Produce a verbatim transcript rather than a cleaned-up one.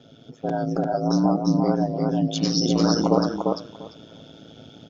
amafaranga habamo ingorane nyinshi zirimo ko